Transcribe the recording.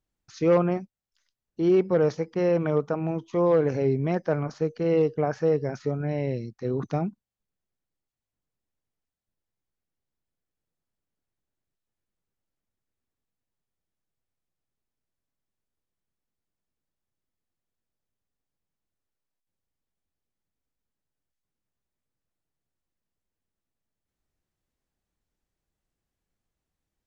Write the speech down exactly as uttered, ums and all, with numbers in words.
canciones y por eso es que me gusta mucho el heavy metal. No sé qué clase de canciones te gustan.